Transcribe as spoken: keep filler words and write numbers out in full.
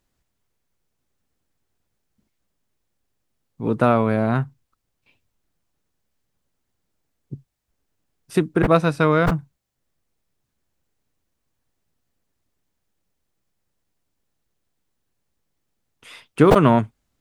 Puta weá. Siempre pasa esa weá. Yo no.